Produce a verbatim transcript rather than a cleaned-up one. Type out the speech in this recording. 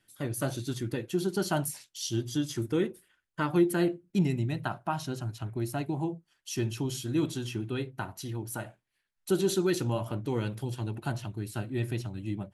还有三十支球队，就是这三十支球队，他会在一年里面打八十二场常规赛过后，选出十六支球队打季后赛。这就是为什么很多人通常都不看常规赛，因为非常的郁闷。